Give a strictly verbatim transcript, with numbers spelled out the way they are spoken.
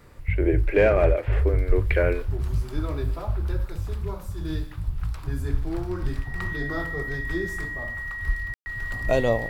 Je vais plaire à la faune locale. Pour vous aider dans les pas, peut-être essayer de voir si les, les épaules, les coudes, les mains peuvent aider ces pas. Alors,